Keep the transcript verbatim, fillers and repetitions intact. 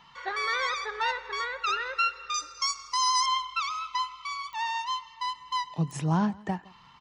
Od zlata